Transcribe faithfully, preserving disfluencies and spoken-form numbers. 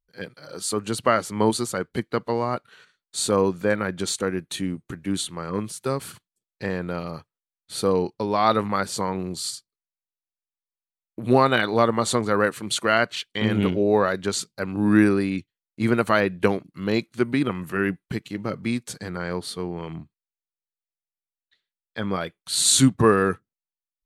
and uh, so just by osmosis, I picked up a lot. So then I just started to produce my own stuff, and uh, so a lot of my songs, one, a lot of my songs I write from scratch, and mm-hmm. or I just am really, even if I don't make the beat, I'm very picky about beats, and I also um am like super